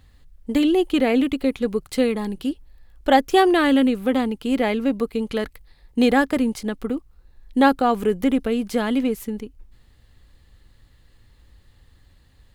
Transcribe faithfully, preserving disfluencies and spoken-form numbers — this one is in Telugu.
ఢిల్లీకి రైలు టిక్కెట్లు బుక్ చేయడానికి ప్రత్యామ్నాయాలను ఇవ్వడానికి రైల్వే బుకింగ్ క్లర్క్ నిరాకరించినప్పుడు నాకు ఆ వృద్ధుడిపై జాలి వేసింది.